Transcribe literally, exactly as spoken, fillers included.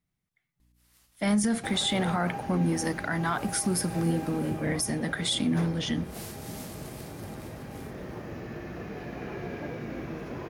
Fans of Christian hardcore music are not exclusively believers in the Christian religion.